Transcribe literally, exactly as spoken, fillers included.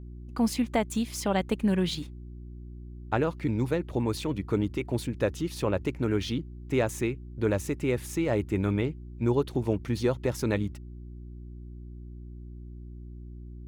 Consultatif sur la technologie. Alors qu'une nouvelle promotion du Comité consultatif sur la technologie, T A C, de la C T F C a été nommée, nous retrouvons plusieurs personnalités